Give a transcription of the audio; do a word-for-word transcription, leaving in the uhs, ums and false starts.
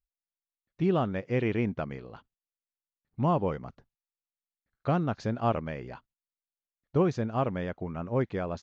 Tilanne eri rintamilla. Maavoimat. Kannaksen armeija. Toisen armeijakunnan oikealla